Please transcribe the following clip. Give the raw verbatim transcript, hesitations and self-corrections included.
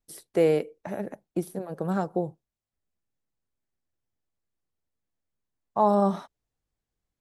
있을 때 하- 있을 만큼 하고. 어,